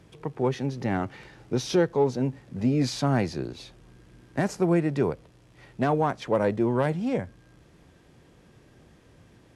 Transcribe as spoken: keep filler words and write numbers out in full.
proportions down, the circles in these sizes. That's the way to do it. Now watch what I do right here.